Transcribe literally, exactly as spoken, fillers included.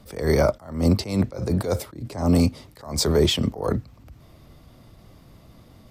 area are maintained by the Guthrie County Conservation Board.